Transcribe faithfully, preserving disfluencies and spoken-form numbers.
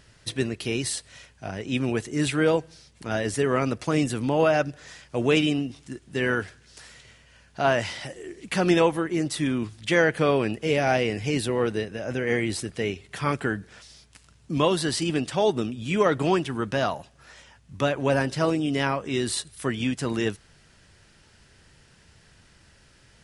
It's been the case, uh, even with Israel, uh, as they were on the plains of Moab, awaiting their uh, coming over into Jericho and Ai and Hazor, the, the other areas that they conquered. Moses even told them, you are going to rebel, but what I'm telling you now is for you to live